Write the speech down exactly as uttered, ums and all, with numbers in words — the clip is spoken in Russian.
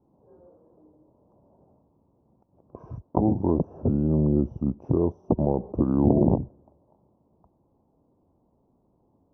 Что за фильм я сейчас смотрю?